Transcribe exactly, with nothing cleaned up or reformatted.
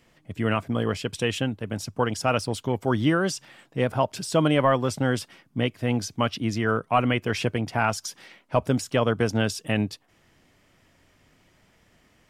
If you are not familiar with ShipStation, they've been supporting Side Hustle School for years. They have helped so many of our listeners make things much easier, automate their shipping tasks, help them scale their business, and